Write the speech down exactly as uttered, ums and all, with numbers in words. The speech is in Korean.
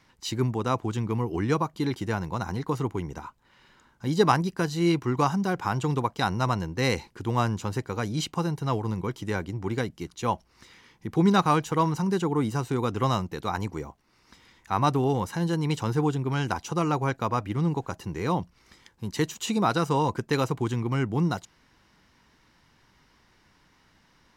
지금보다 보증금을 올려받기를 기대하는 건 아닐 것으로 보입니다. 이제 만기까지 불과 한 달 반 정도밖에 안 남았는데 그동안 전세가가 이십 퍼센트나 오르는 걸 기대하긴 무리가 있겠죠. 봄이나 가을처럼 상대적으로 이사 수요가 늘어나는 때도 아니고요. 아마도 사연자님이 전세보증금을 낮춰달라고 할까 봐 미루는 것 같은데요. 제 추측이 맞아서 그때 가서 보증금을 못 낮춰